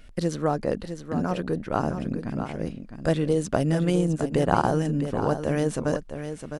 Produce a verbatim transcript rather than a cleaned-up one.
It is rugged, it is rugged, not a good driving, not a good country, driving country, but it is by no means a bid island for what there is of it.